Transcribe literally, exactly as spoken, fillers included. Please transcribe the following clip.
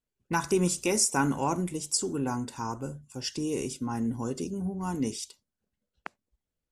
Nachdem ich gestern ordentlich zugelangt habe, verstehe ich meinen heutigen Hunger nicht.